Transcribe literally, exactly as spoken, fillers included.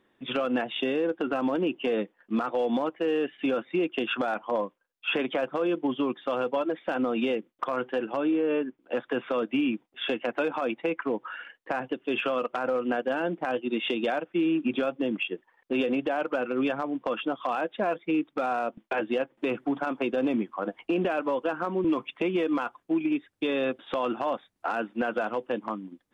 اجرا نشه تا زمانی که مقامات سیاسی کشورها، شرکت‌های بزرگ، صاحبان صنایع، کارتل‌های اقتصادی، شرکت‌های های تک رو تحت فشار قرار ندن، تغییر شگرفی ایجاد نمیشه. یعنی در بر روی همون پاشنه خواهد چرخید و وضعیت بهبود هم پیدا نمی‌کنه. این در واقع همون نکته مقبولی است که سال‌هاست از نظرها پنهان بود.